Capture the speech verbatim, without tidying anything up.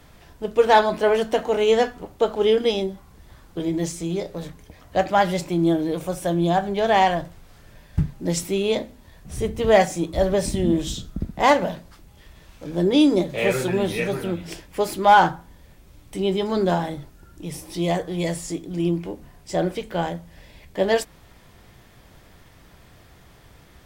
Depois davam um trabalho outra corrida para cobrir o ninho. O ninho nascia, mas quanto mais vezes tinha eu fosse ameaçado, melhor era. Nascia, se tivesse herbações, erva, daninha, fosse, fosse, fosse má, tinha de mudar. E se viesse limpo, já não ficar. Quando